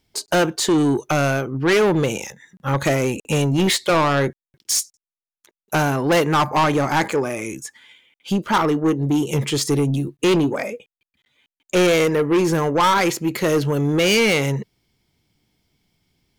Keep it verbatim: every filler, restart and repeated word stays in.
up to a real man, okay, and you start uh, letting off all your accolades, he probably wouldn't be interested in you anyway. And the reason why is because when men